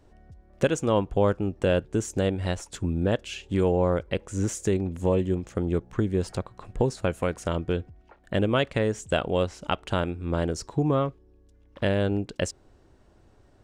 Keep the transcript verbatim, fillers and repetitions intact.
That is now important that this name has to match your existing volume from your previous Docker Compose file, for example. And in my case, that was uptime minus Kuma. And as